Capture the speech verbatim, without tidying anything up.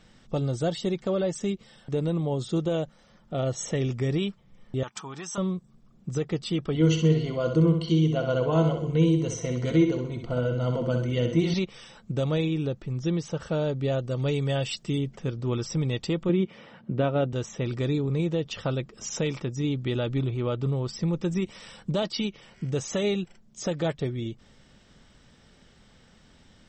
خپل نظر شریکولای شي. د نن موضوع د سیلګری یا ټوریزم، ځکه چې په یو شمېر هیوادونو کې د روانه اونۍ د سیلګری د اونۍ په نامه باندې یادېږي. د مې له پنځمې څخه بیا د مې میاشتې تر دولسمې نیټې پورې دغه د سیلګری اونۍ ده چې خلک سیل ته ځي، بېلابېلو هیوادونو او سیمو ته ځي. دا چې د سیل څه ګټه وي،